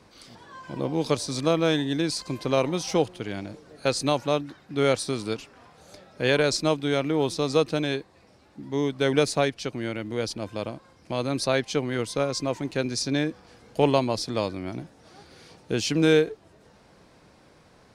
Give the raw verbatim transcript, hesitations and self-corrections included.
Valla bu hırsızlarla ilgili sıkıntılarımız çoktur yani. Esnaflar duyarsızdır. Eğer esnaf duyarlı olsa zaten bu devlet sahip çıkmıyor yani bu esnaflara. Madem sahip çıkmıyorsa esnafın kendisini kollaması lazım yani. E şimdi